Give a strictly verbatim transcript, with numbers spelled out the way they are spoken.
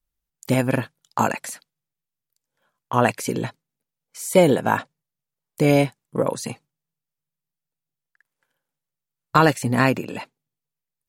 Tevr Alex. Aleksille. Selvä. T. Rosie. Aleksin äidille.